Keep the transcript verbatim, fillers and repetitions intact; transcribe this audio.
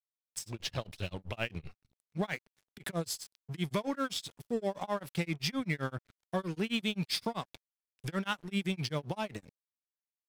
which helped out Biden. Right, because the voters for R F K Junior are leaving Trump. They're not leaving Joe Biden.